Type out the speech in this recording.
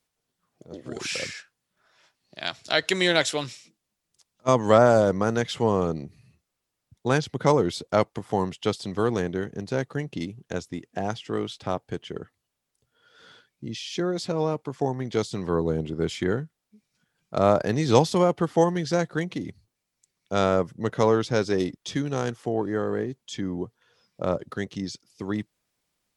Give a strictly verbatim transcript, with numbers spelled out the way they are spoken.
That's really bad. Yeah. All right, give me your next one. All right, my next one. Lance McCullers outperforms Justin Verlander and Zach Greinke as the Astros' top pitcher. He's sure as hell outperforming Justin Verlander this year. Uh, and he's also outperforming Zach Greinke. Uh, McCullers has a two point nine four E R A to uh, Greinke's three